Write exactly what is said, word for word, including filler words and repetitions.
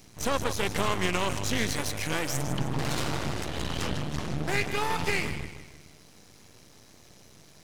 Tough as they come, you know. Jesus Christ. Hey, donkey!